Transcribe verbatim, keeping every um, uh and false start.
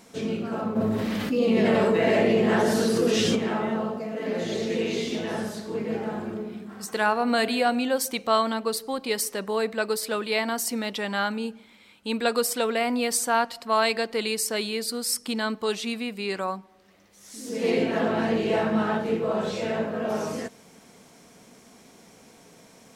nikomu i ne uberi nas u skušnjavo, razreši nas hudomu. Zdrava Marija, milosti polna, Gospod je s teboj, blagoslovljena si med ženami in blagoslovljen je sad tvojega telesa, Jezus, ki nam poživi vero. Sveta Marija, Mati Božja, prosi